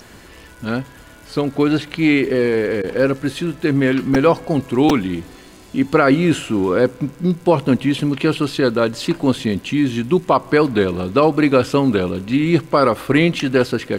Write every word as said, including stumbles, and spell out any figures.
né? São coisas que é, era preciso ter me melhor controle, e para isso é importantíssimo que a sociedade se conscientize do papel dela, da obrigação dela, de ir para frente dessas questões.